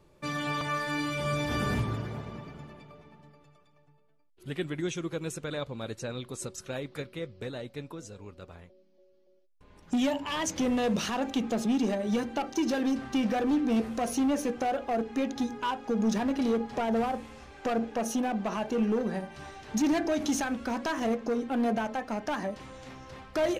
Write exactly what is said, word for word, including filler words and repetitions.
लेकिन वीडियो शुरू करने से पहले आप हमारे चैनल को सब्सक्राइब करके बेल आइकन को जरूर दबाएं। यह आज के नए भारत की तस्वीर है। यह तपती जलती गर्मी में पसीने से तर और पेट की आग को बुझाने के लिए पैदावार पर पसीना बहाते लोग हैं, जिन्हें कोई किसान कहता है, कोई अन्नदाता कहता है। कई